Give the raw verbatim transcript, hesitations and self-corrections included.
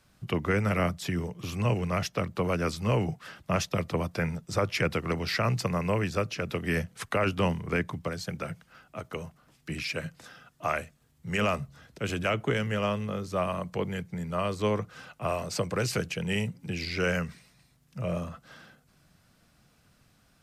tú generáciu znovu naštartovať a znovu naštartovať ten začiatok, lebo šanca na nový začiatok je v každom veku presne tak, ako píše aj Milan. Takže ďakujem, Milan, za podnetný názor a som presvedčený, že